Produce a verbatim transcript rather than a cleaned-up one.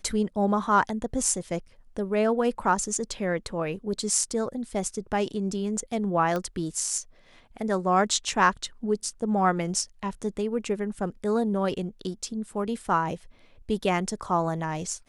Between Omaha and the Pacific, the railway crosses a territory which is still infested by Indians and wild beasts, and a large tract which the Mormons, after they were driven from Illinois in eighteen forty-five, began to colonize.